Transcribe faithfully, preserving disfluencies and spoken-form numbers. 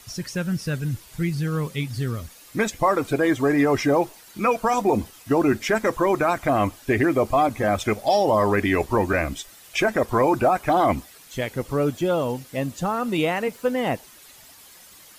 six seven seven, three zero eight zero. Missed part of today's radio show? No problem. Go to check a pro dot com to hear the podcast of all our radio programs. check a pro dot com. Check a Pro Joe and Tom the Addict Finette.